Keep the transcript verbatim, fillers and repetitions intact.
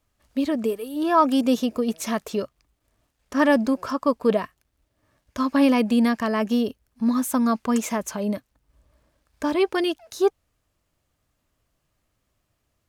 मेरो धेरै अघिदेखिको इच्छा थियो, तर दुःखको कुरा, तपाईँलाई दिनका लागि मसँग पैसा छैन। तरै पनि के